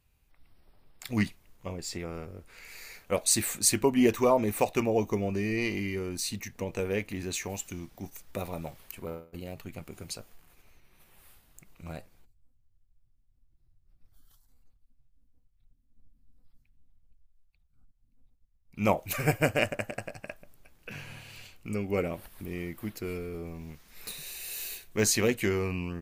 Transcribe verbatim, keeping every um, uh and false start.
Oui. Ah ouais, c'est euh, alors c'est f- c'est pas obligatoire mais fortement recommandé et euh, si tu te plantes avec les assurances te couvrent pas vraiment. Tu vois, il y a un truc un peu comme ça. Ouais. Non. Donc voilà. Mais écoute, euh, ouais, c'est vrai que